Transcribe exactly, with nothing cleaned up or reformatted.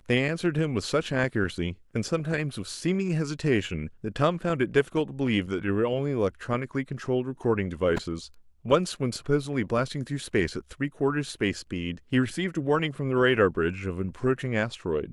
They answered him with such accuracy, and sometimes with seeming hesitation, that Tom found it difficult to believe that they were only electronically controlled recording devices. Once, when supposedly blasting through space at three-quarters space speed, he received a warning from the radar bridge of an approaching asteroid.